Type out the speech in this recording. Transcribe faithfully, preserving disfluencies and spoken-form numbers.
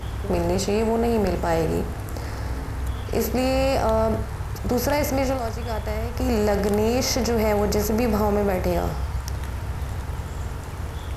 मिलनी चाहिए वो नहीं मिल पाएगी। इसलिए दूसरा इसमें जो लॉजिक आता है कि लग्नेश जो है वो जैसे भी भाव में बैठेगा